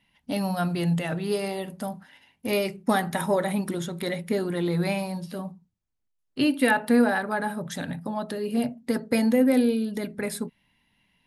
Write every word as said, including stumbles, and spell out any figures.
en un ambiente abierto, eh, cuántas horas incluso quieres que dure el evento. Y ya te va a dar varias opciones. Como te dije, depende del, del presupuesto.